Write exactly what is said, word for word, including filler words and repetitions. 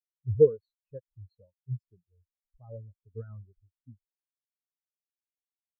The horse checked himself instantly, plowing up the ground with his feet.